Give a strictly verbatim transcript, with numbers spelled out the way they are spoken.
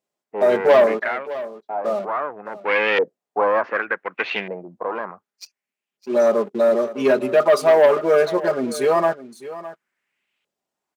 eh, adecuados, adecuados, adecuados, uno puede, puede hacer el deporte sin ningún problema. Claro, claro. ¿Y a ti te ha pasado algo de eso que mencionas?